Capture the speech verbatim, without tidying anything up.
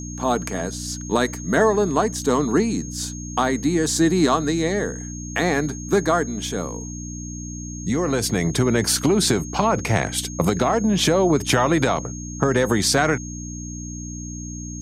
Podcasts like Marilyn Lightstone Reads, Idea City on the Air, and The Garden Show. You're listening to an exclusive podcast of The Garden Show with Charlie Dobbin, heard every Saturday.